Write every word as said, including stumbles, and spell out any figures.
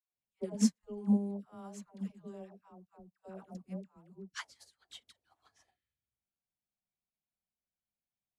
jeden z filmů uh, Sandra Hüller a pak uh, Anatomie pádu.